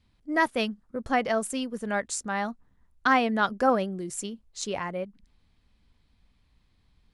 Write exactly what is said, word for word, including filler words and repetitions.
"Nothing," replied Elsie with an arch smile. "I am not going, Lucy," she added.